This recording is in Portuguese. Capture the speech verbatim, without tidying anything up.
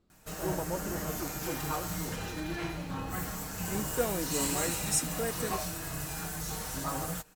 Então, Igor, mas bicicleta...